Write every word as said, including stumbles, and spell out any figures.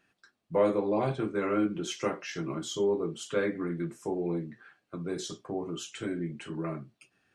By the light of their own destruction I saw them staggering and falling, and their supporters turning to run.